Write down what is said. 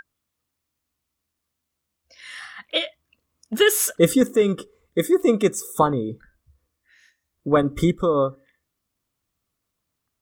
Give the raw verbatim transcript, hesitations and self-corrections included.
It, this if you think if you think it's funny when people